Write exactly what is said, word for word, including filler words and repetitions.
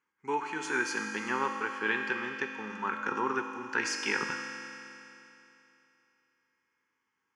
Boggio se desempeñaba preferentemente como marcador de punta izquierda.